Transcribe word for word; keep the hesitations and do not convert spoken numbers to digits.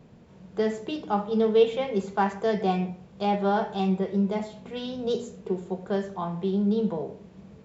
the speed of innovation is faster than ever and the industry needs to focus on being nimble